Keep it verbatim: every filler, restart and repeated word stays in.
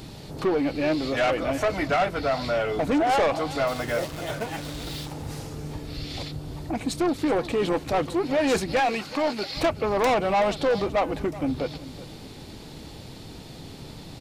Pulling at the end of the yeah, a friendly diver down there. I think so. Tugs now and again. I can still feel occasional tugs. Look, there he is again. He pulled the tip of the rod, and I was told that that would hook them, but